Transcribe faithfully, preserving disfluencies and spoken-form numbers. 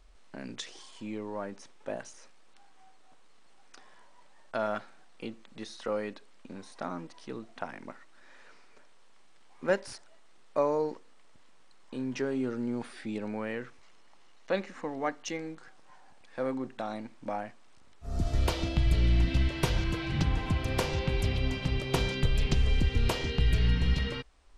and here writes path. Uh, it destroyed instant kill timer. That's all. Enjoy your new firmware. Thank you for watching. Have a good time. Bye.